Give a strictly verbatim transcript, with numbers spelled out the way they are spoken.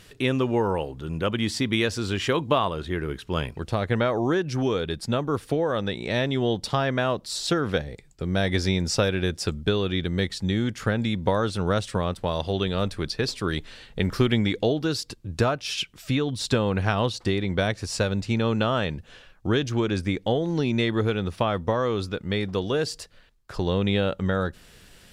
in the world. And WCBS's Ashok Bala is here to explain. We're talking about Ridgewood. It's number four on the annual Time Out survey. The magazine cited its ability to mix new, trendy bars and restaurants while holding on to its history, including the oldest Dutch fieldstone house dating back to seventeen oh nine. Ridgewood is the only neighborhood in the five boroughs that made the list. Colonia Americana.